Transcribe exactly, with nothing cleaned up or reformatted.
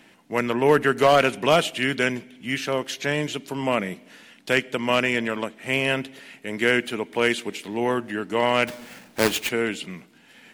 When the Lord your God has blessed you, then you shall exchange it for money. Take the money in your hand and go to the place which the Lord your God has chosen.